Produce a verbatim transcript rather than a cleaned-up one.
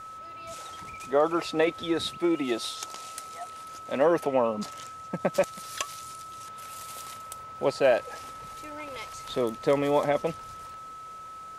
Gartersnakeus futius. Yep. An earthworm. What's that? Two ringnecks. So tell me what happened.